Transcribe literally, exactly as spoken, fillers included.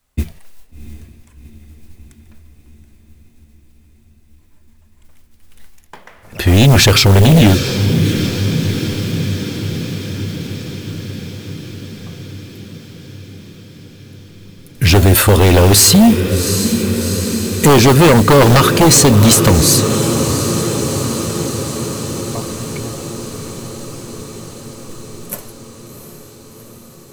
Puis nous cherchons le milieu. Je vais forer là aussi, et je vais encore marquer cette distance.